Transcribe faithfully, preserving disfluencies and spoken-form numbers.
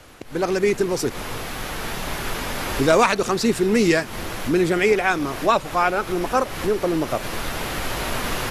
بالأغلبية البسيطة. إذا واحد وخمسين بالمئة من الجمعية العامة وافقوا على نقل المقر ينقل المقر.